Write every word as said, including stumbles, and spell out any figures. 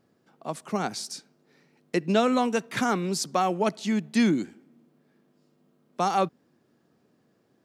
of Christ. It no longer comes by what you do, by